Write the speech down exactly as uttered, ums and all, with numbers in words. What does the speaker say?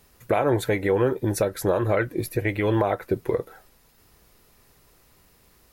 Planungsregion in Sachsen-Anhalt ist die Region Magdeburg.